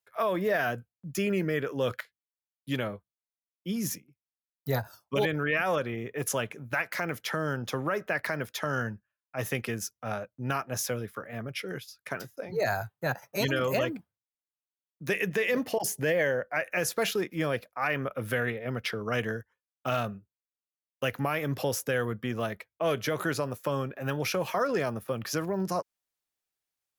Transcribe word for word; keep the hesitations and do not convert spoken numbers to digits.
oh yeah, Dini made it look, you know, easy. Yeah. But well, in reality, it's like that kind of turn, to write that kind of turn, I think is uh, not necessarily for amateurs kind of thing. Yeah. Yeah. And, you know, and, like the the impulse there, I, especially, you know, like I'm a very amateur writer. Um, like my impulse there would be like, oh, Joker's on the phone, and then we'll show Harley on the phone because everyone's